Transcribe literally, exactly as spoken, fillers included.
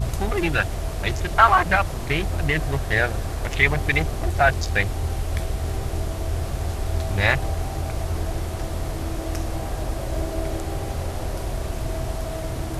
ainda. Aí você tá lá já, bem pra dentro do oceano. Achei uma experiência fantástica isso aí. Né?